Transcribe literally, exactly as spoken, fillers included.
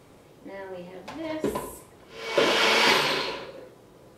Now we have this.